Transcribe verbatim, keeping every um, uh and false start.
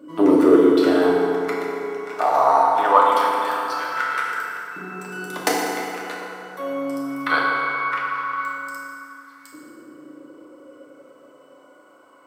I'm gonna throw you down. You know what? You take me down. It's good. Good.